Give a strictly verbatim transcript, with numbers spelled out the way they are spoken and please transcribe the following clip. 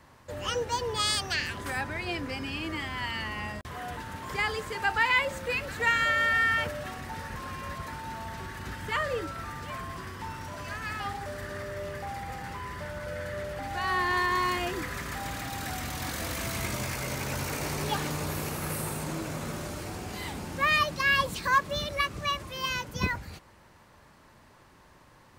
And bananas. Strawberry and bananas. Sally said bye-bye ice cream truck. Sally. Bye. Yeah. Bye guys. Hope you like my video.